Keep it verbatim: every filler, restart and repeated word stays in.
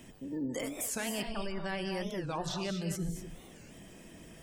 sem aquela ideia de algemas.